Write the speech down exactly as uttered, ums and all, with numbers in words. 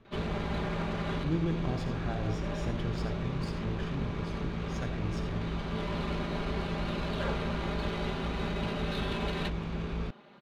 Movement also has centroseconds motion equals to seconds count.